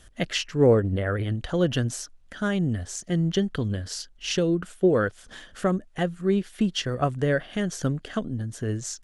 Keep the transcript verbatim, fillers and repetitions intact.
Extraordinary intelligence, kindness, and gentleness showed forth from every feature of their handsome countenances,